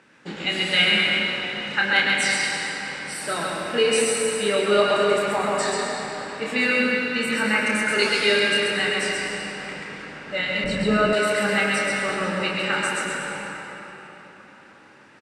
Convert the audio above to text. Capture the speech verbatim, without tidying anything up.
And then connect. So please be aware of this part. If you disconnect, click here disconnect. Then it will disconnect from the webcast.